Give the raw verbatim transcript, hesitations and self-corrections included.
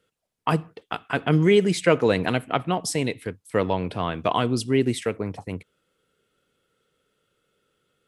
I, I I'm really struggling, and I've I've not seen it for for a long time, but I was really struggling to think